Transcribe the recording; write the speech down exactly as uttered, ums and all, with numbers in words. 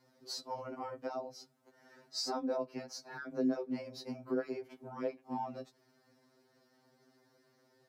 Sloan art bells. Some bell kits have the note names engraved right on the